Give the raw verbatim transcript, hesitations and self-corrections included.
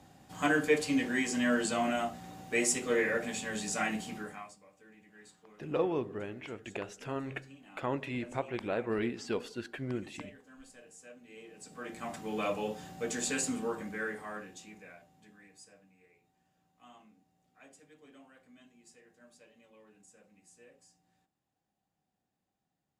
one hundred fifteen degrees in Arizona. Basically, your air conditioner is designed to keep your house about thirty degrees cooler. The lower branch of the Gaston County Public Library serves this community. Your thermostat at seventy-eight, it's a pretty comfortable level, but your system's working very hard to achieve that degree of seventy-eight. Um, I typically don't recommend that you set your thermostat any lower than seventy-six.